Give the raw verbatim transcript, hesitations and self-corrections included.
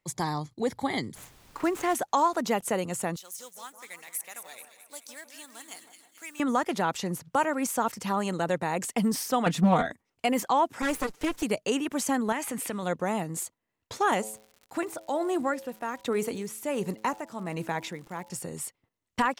style with Quince. Quince has all the jet-setting essentials you'll want for your next getaway, like European linen, premium luggage options, buttery soft Italian leather bags, and so much more. And is all priced at fifty to eighty percent less than similar brands. Plus, Quince only works with factories that use safe and ethical manufacturing practices. Pack